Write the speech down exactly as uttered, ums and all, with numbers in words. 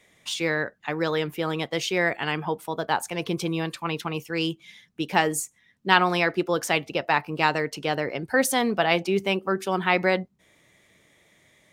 year. I really am feeling it this year, and I'm hopeful that that's going to continue in twenty twenty-three, because not only are people excited to get back and gather together in person, but I do think virtual and hybrid